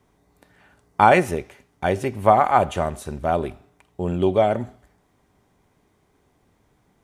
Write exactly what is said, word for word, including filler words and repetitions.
Isaac, Isaac va a Johnson Valley, un lugar